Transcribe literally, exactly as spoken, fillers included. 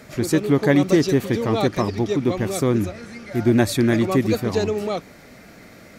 Cette localité était fréquentée par beaucoup de personnes et de nationalités différentes.